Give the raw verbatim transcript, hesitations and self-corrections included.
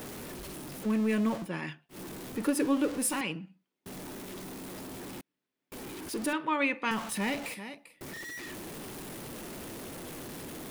when we are not there, because it will look the same. So don't worry about tech.